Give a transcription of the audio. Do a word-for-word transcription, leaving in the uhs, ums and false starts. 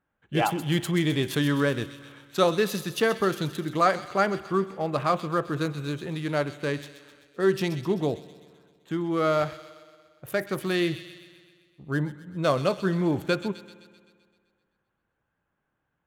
You, Yeah. tw- you tweeted it, so you read it. So this is the chairperson to the Gli- climate group on the House of Representatives in the United States, urging Google to uh, effectively, rem- no, not remove. That would